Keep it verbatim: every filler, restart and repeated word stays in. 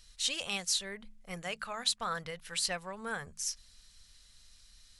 She answered, and they corresponded for several months.